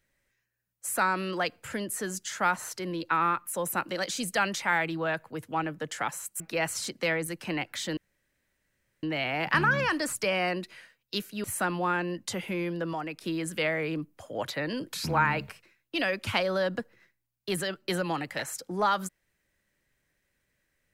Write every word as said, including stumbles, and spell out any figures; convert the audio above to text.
some like Prince's Trust in the Arts or something. Like she's done charity work with one of the trusts. Yes, she, there is a connection there. And mm. I understand if you're someone to whom the monarchy is very important, mm. like, you know, Caleb is a is a monarchist, loves